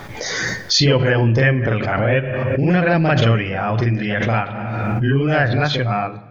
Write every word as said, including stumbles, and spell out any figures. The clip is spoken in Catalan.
Si ho preguntem pel carrer, una gran majoria ho tindria clar: l'una és nacional